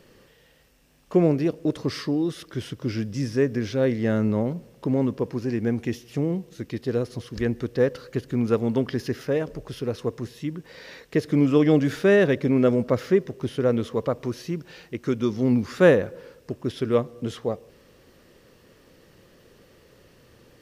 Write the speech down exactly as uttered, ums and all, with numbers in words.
Comment dire autre chose que ce que je disais déjà il y a un an? Comment ne pas poser les mêmes questions? Ceux qui étaient là s'en souviennent peut-être. Qu'est-ce que nous avons donc laissé faire pour que cela soit possible? Qu'est-ce que nous aurions dû faire et que nous n'avons pas fait pour que cela ne soit pas possible? Et que devons-nous faire pour que cela ne soit